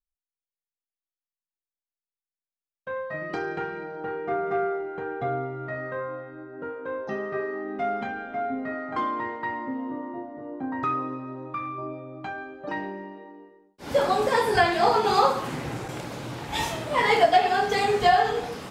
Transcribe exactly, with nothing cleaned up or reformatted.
Chồng ông tha là nhổ con nó. Ngay đây gần đây ông chân chân